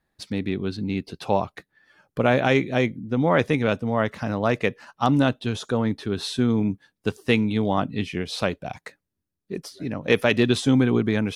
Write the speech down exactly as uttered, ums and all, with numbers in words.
maybe it was a need to talk. But I, I, I the more I think about it, the more I kind of like it. I'm not just going to assume the thing you want is your site back. It's, you know, if I did assume it, it would be under